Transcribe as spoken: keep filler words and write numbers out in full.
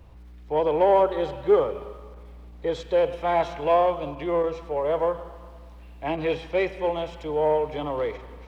For the Lord is good, his steadfast love endures forever, and his faithfulness to all generations.